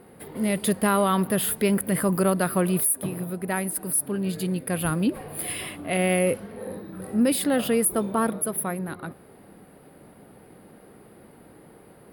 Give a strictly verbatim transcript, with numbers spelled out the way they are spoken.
Czytałam też w pięknych ogrodach oliwskich w Gdańsku wspólnie z dziennikarzami. Myślę, że jest to bardzo fajna akcja.